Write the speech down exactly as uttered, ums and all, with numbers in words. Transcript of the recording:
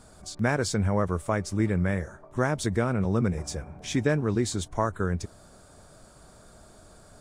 Madison however fights Liedenmayer, grabs a gun and eliminates him. She then releases Parker into